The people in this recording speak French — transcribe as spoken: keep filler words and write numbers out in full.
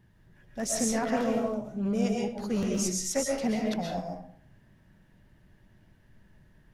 Le scénario met aux prises sept canetons.